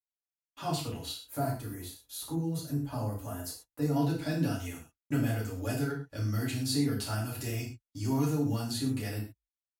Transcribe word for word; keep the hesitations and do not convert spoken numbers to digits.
Hospitals, factories, schools, and power plants, they all depend on you. No matter the weather, emergency, or time of day, you're the ones who get it